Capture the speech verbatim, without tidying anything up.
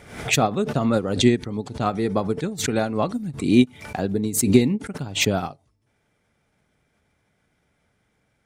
ශාව තම රජයේ ප්‍රමුඛතාවය බවට ඕස්ට්‍රේලියානු අගමැති ඇල්බනීසිගෙන් ප්‍රකාශයක්.